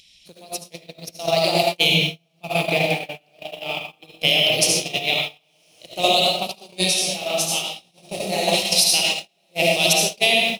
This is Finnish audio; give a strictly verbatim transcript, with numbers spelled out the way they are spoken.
Ruotsissa jaettiin parempia käytäntöjä itse ja toisilleen. Ja että tavallaan tapahtuu myös sellaista opettajalähtöistä vertaistukea.